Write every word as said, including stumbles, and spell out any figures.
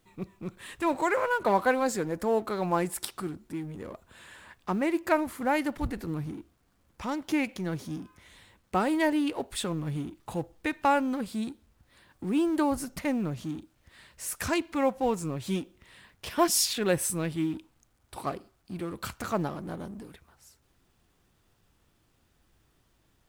でもこれはなんか分かりますよね。とおかが毎月来るっていう意味では。アメリカンフライドポテトの日、パンケーキの日、バイナリーオプションの日、コッペパンの日、ウィンドウズテンの日、スカイプロポーズの日、キャッシュレスの日とかいろいろカタカナが並んでおります。